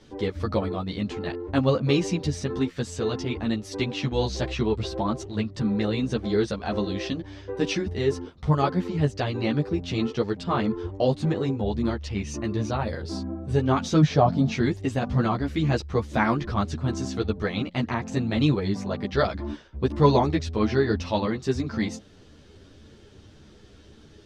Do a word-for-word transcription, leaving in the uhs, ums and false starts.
give for going on the internet. And while it may seem to simply facilitate an instinctual sexual response linked to millions of years of evolution, the truth is, pornography has dynamically changed over time, ultimately molding our tastes and desires. The not-so-shocking truth is that pornography has profound consequences for the brain and acts in many ways like a drug. With prolonged exposure, your tolerance is increased,